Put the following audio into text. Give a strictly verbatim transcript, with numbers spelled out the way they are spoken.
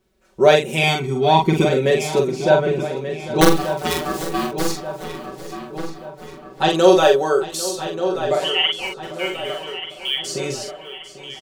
right hand who walketh in the midst of the seven golden. I know thy works. I know thy works. Sees